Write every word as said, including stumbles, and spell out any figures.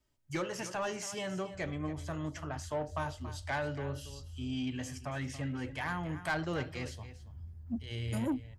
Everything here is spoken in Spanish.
Yo les estaba diciendo que a mí me gustan mucho las sopas, los caldos, y les estaba diciendo de que, ah, un caldo de queso. Eh,